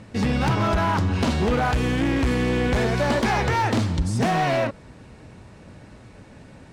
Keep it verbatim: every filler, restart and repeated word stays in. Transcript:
De namorar por aí.